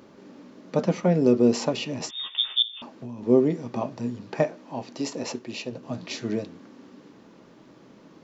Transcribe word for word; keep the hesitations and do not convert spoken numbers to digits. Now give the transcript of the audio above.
butterfly lovers such as were worried about the impact of this exhibition on children